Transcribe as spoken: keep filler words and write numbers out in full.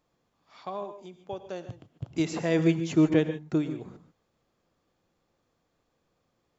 How important is having children to you?